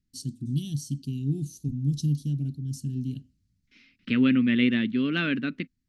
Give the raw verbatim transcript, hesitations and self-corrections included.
desayuné, así que uff, con mucha energía para comenzar el día. Qué bueno, me alegra. Yo la verdad te